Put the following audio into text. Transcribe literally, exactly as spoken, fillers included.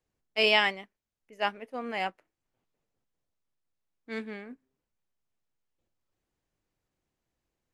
E yani. Bir zahmet onunla yap. Hı hı.